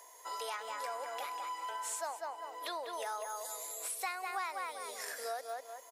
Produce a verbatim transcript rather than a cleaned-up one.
良有感，宋陆游。三万里河